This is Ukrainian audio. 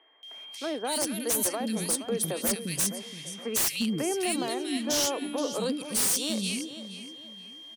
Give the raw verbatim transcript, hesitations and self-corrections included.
Ну і зараз цим девайсом користується весь світ. Тим не менш, в Росії